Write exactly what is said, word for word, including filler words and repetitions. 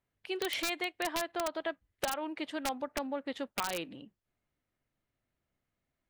কিন্তু সে দেখবে হয়তো অতটা দারুণ কিছু নম্বর টম্বর কিছু পায়নি।